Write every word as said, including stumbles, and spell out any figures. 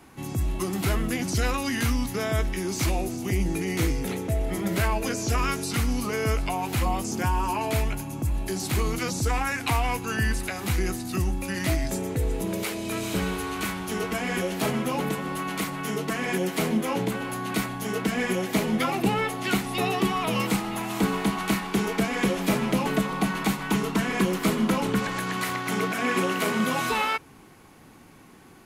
But let me tell you, that is all we need. Now it's time to let our thoughts down. It's put aside our grief and live through peace. Feel bad, don't go. Feel bad, don't go. Feel bad, don't go. Working for love. Feel bad, don't go. Feel bad, don't go. Feel bad, don't go.